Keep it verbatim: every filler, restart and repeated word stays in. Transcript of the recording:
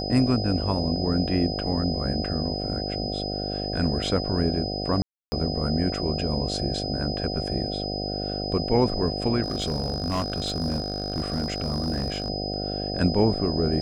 England and Holland were indeed torn by internal factions, and were separated from each other by mutual jealousies and antipathies. But both were fully resolved not to submit to French domination, and both were ready